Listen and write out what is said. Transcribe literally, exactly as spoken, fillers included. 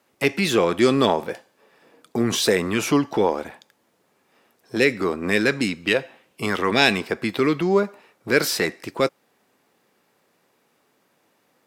Episodio nove. Un segno sul cuore. Leggo nella Bibbia, in Romani capitolo due, versetti quattro.